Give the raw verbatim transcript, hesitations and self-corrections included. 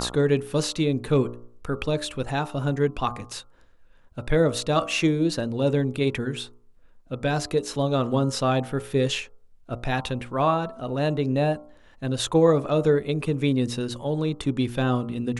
skirted fustian coat, perplexed with half a hundred pockets, a pair of stout shoes and leathern gaiters, a basket slung on one side for fish, a patent rod, a landing net, and a score of other inconveniences only to be found in the